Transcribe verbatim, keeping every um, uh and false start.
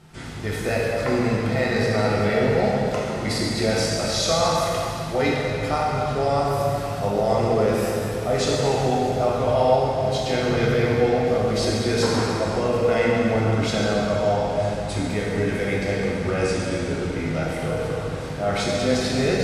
If that cleaning pen is not available, we suggest a soft white cotton cloth along with isopropyl alcohol. It's generally available. Uh, we suggest above ninety-one percent alcohol to get rid of any type of residue that would be left over. Our suggestion is